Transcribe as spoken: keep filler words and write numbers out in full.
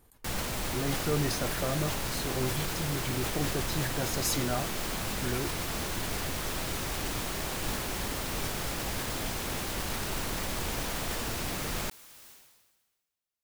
Layton et sa femme seront victimes d'une tentative d'assassinat le